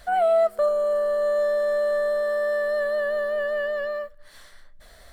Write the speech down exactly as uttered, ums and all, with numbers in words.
River.